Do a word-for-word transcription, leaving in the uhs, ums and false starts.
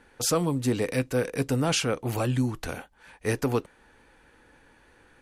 На самом деле это, это наша валюта. Это вот